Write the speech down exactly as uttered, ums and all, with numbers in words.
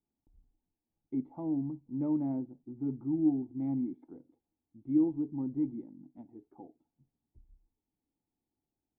A tome known as the Ghoul's Manuscript deals with Mordiggian and his cult.